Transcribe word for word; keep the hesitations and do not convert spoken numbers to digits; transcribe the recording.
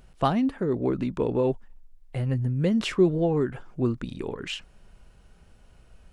Find her, worthy Bobo, and an immense reward will be yours.